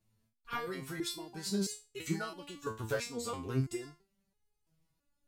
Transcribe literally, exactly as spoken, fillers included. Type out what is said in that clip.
Hiring for your small business? If you're not looking for professionals on LinkedIn,